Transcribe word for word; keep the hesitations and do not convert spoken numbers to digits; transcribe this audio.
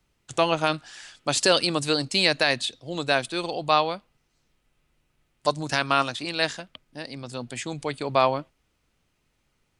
getallen gaan. Maar stel iemand wil in tien jaar tijd honderdduizend euro opbouwen. Wat moet hij maandelijks inleggen? He, iemand wil een pensioenpotje opbouwen.